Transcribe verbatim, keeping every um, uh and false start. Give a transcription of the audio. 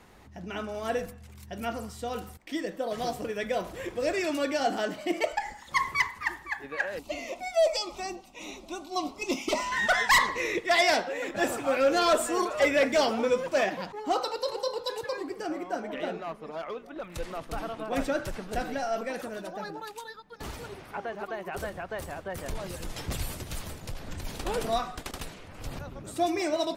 حد معه موارد؟ حد معه فصل السولف؟ كذا ترى ناصر اذا قام غريب ما قالها الحين. اذا ايش؟ اذا قمت انت تطلب كل يا عيال اسمعوا ناصر اذا قام من الطيحه. ها طب طب طب طب طب قدامي قدامي قدامي ناصر. اعوذ بالله من الناصر. وين شوت؟ لا لا ابغى لك ابدا. عطيت عطيت عطيت عطيت عطيت راح. سوم مين والله